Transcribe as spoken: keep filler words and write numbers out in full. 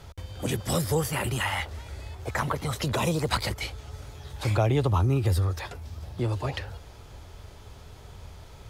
मुझे बहुत जोर से आइडिया है। एक काम करते हैं, उसकी गाड़ी लेके भाग चलते हैं। तो गाड़ी है तो भागने की क्या जरूरत है? ये वो पॉइंट।